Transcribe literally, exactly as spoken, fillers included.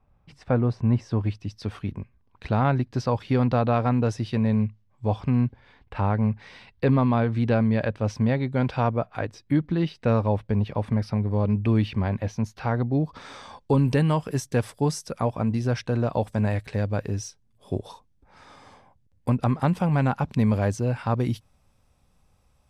Gewichtsverlust nicht so richtig zufrieden. Klar liegt es auch hier und da daran, dass ich in den Wochen, Tagen immer mal wieder mir etwas mehr gegönnt habe als üblich. Darauf bin ich aufmerksam geworden durch mein Essenstagebuch. Und dennoch ist der Frust auch an dieser Stelle, auch wenn er erklärbar ist, hoch. Und am Anfang meiner Abnehmreise habe ich